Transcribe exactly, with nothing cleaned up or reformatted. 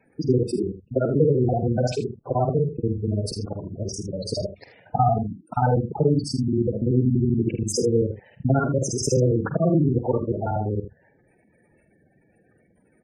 But really, I've invested product in investing in places there. So um, I pose to you that maybe we would consider not necessarily cutting the corporate value,